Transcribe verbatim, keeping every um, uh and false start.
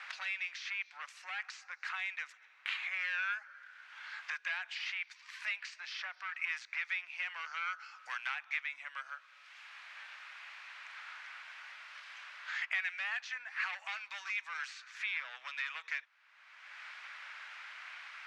complaining sheep reflects the kind of care that that sheep thinks the shepherd is giving him or her or not giving him or her? And imagine how unbelievers feel when they look at